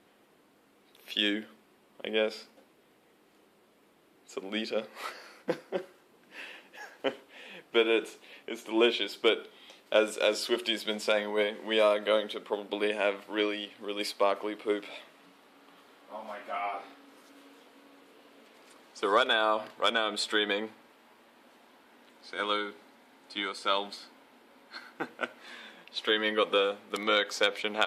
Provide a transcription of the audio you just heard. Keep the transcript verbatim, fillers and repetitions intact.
few, I guess. It's a liter. But it's it's delicious. But as as Swifty's been saying, we we are going to probably have really really sparkly poop. Oh my god. So right now, right now I'm streaming. Say hello to yourselves. Streaming, got the the Mercception happening.